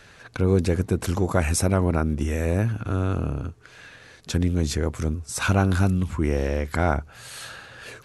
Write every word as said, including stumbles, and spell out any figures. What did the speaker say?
그리고 이제 그때 들국화 해산하고 난 뒤에 어, 전인권 씨가 부른 사랑한 후에가